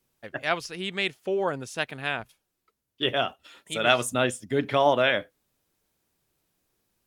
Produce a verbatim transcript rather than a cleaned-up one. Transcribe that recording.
I was he made four in the second half. Yeah, he so was, that was nice. Good call there.